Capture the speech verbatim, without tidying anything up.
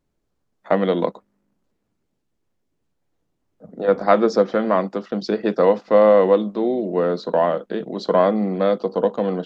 حامل اللقب. يتحدث الفيلم عن طفل مسيحي توفى والده وسرعان إيه وسرعان ما تتراكم